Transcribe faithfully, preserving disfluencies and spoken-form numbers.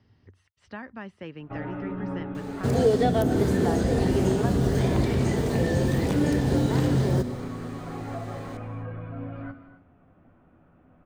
Start by saving thirty-three percent with 의자가 비슷한